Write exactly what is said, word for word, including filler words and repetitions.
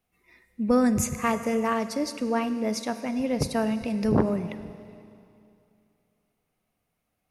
Burns has the largest wine list of any restaurant in the world.